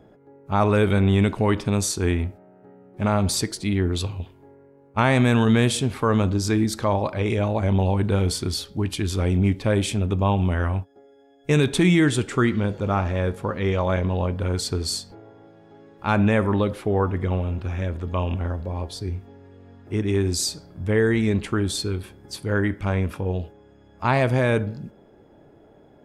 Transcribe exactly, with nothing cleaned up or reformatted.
I live in Unicoi, Tennessee, and I am sixty years old. I am in remission from a disease called A L amyloidosis, which is a mutation of the bone marrow. In the two years of treatment that I had for A L amyloidosis, I never looked forward to going to have the bone marrow biopsy. It is very intrusive, it's very painful. I have had